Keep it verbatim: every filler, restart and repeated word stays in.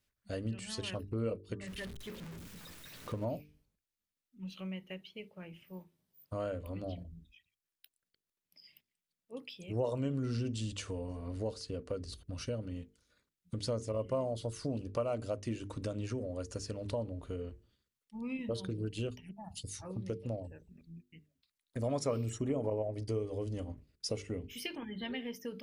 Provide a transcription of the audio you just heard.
À la limite, tu Demain, sèches un peu, après tu... remettre à pied, quoi. Comment? On se remet à pied, quoi, il faut. Ouais, Ok. vraiment. Ok. Voire même le jeudi, tu vois. À voir s'il n'y a pas des trucs moins chers, mais comme ça, ça va pas, on s'en fout. On n'est pas là à gratter jusqu'au dernier jour, on reste assez longtemps, donc euh, tu Oui, vois ce non, que je veux dire? On s'en fout ah oui, ça, complètement. ça, ça- Et vraiment, ça va nous saouler, on va avoir envie de, de revenir, hein. Sache-le. Tu sais qu'on n'est jamais resté autant